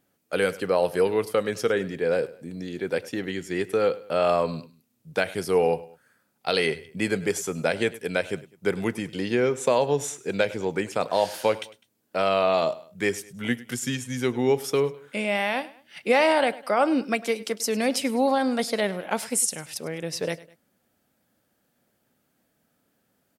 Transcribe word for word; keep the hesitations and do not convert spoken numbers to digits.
Allee, want ik heb al veel gehoord van mensen die in die, redactie, in die redactie hebben gezeten, um, dat je zo... Allee, niet de beste dag hebt en dat je er moet iets liggen s'avonds en dat je zo denkt van, oh fuck, uh, deze lukt precies niet zo goed of zo. Ja, ja, ja dat kan. Maar ik, ik heb zo nooit het gevoel van dat je daarvoor afgestraft wordt. Dus dat...